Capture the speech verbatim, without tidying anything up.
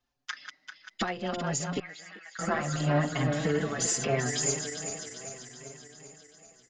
Fighting was fierce in Crimea and food was scarce.